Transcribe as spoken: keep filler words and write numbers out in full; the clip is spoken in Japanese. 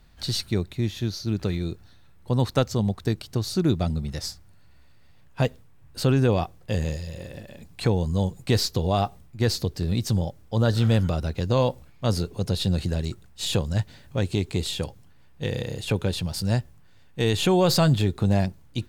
知識を吸収するというこのふたつを目的とする番組です。はい、それでは、えー、今日のゲストはゲストっていうのはいつも同じメンバーだけど、まず私の左師匠ね ワイケーケー 師匠、えー、紹介しますね、えー、しょうわさんじゅうきゅうねんいっ